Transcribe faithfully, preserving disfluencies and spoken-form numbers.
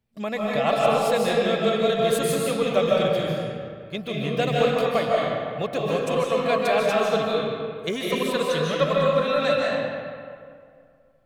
ମାନେ କାର୍ ସମସ୍ୟା ନିର୍ଣ୍ଣୟ କରିବାରେ ବିଶେଷଜ୍ଞ ବୋଲି ଦାବି କରିଥିଲେ, କିନ୍ତୁ ନିଦାନ ପରୀକ୍ଷା ପାଇଁ ମୋତେ ପ୍ରଚୁର ଟଙ୍କା ଚାର୍ଜ ନକରି ଏହି ସମସ୍ୟାର ଚିହ୍ନଟ ମଧ୍ୟ କରିଲେ ନାହିଁ।